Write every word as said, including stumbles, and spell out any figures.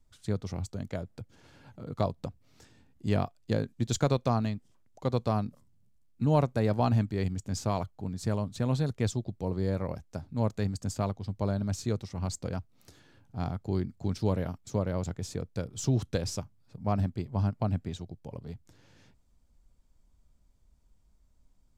sijoitusrahastojen käyttö, kautta. Ja, ja nyt jos katsotaan, niin katsotaan nuorten ja vanhempien ihmisten salkkuun, niin siellä on, siellä on selkeä sukupolviero, että nuorten ihmisten salkussa on paljon enemmän sijoitusrahastoja ää, kuin, kuin suoria, suoria osakesijoittajia suhteessa vanhempiin, vanhempiin sukupolviin.